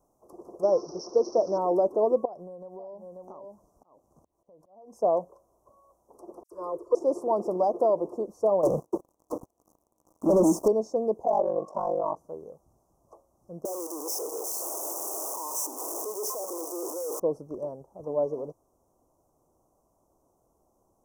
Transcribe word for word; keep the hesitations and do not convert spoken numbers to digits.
Right, just stitch that now. Let go of the button and it will, and it will. Oh. Okay, go ahead and sew. Now push this once and let go, but keep sewing. And it's finishing the pattern and tying off for you. And then we do the scissors. Awesome. We just happened to do it very close at the end, otherwise it would have